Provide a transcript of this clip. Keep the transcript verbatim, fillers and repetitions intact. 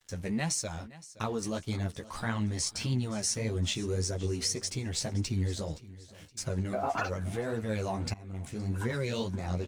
So Vanessa, I was lucky enough to crown Miss Teen U S A when she was, I believe, sixteen or seventeen years old. So I've known her for a very, very long time, and I'm feeling very old now that